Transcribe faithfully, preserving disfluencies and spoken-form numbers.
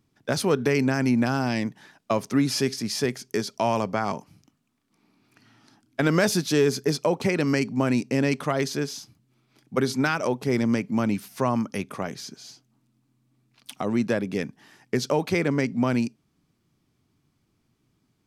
That's what day ninety-nine of three sixty-six is all about. And the message is, it's okay to make money in a crisis, but it's not okay to make money from a crisis. I'll read that again. It's okay to make money